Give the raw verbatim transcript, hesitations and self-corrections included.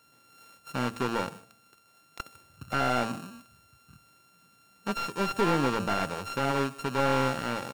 Thank you, Lord. Um, let's, let's get into the Bible, shall we, today? Uh,